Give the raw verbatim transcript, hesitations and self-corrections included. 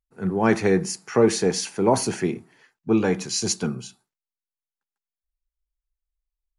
and Whitehead's process philosophy were later systems.